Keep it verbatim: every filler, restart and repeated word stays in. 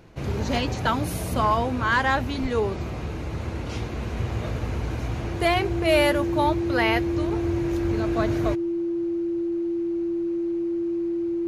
Gente, tá um sol maravilhoso. Tempero completo, que não pode faltar.